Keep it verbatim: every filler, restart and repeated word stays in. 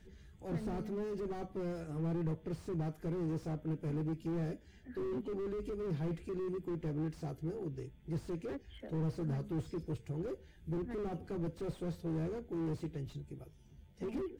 और साथ में जब आप हमारे डॉक्टर से बात करें, जैसा आपने पहले भी किया है, तो उनको बोले कि भाई हाइट के लिए भी कोई टैबलेट साथ में वो दे, जिससे कि अच्छा। थोड़ा सा धातु उसके पुष्ट होंगे। बिल्कुल आपका बच्चा स्वस्थ हो जाएगा, कोई ऐसी टेंशन की बात नहीं। ठीक है,